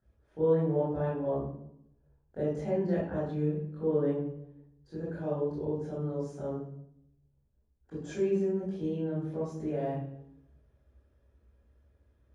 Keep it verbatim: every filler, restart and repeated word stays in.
falling one by one, their tender adieu calling to the cold autumnal sun. The trees in the keen and frosty air